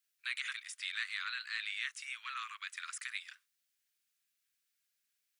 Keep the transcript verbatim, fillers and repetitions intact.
نجح الاستيلاء على الآليات والعربات العسكرية.